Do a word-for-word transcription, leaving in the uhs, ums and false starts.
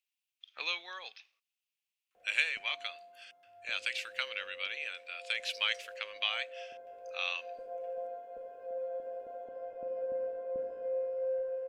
Hello, world. Hey, welcome. Yeah, thanks for coming, everybody, and uh, thanks, Mike, for coming by. Um,